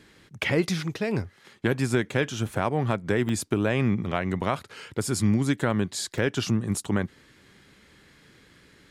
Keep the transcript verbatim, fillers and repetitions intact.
keltischen Klänge. Ja, diese keltische Färbung hat Davy Spillane reingebracht. Das ist ein Musiker mit keltischem Instrument.